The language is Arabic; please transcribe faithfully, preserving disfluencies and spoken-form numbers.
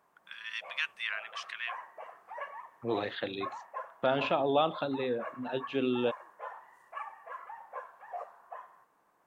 بجد يعني مش كلام. الله يخليك. فإن شاء الله نخلي نأجل